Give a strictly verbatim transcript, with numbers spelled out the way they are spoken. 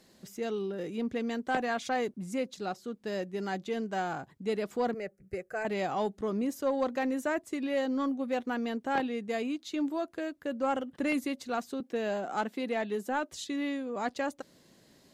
implementarea așa zece la sută din agenda de reforme pe care au promis-o, organizațiile non-guvernamentale de aici invocă că doar treizeci la sută ar fi realizat și aceasta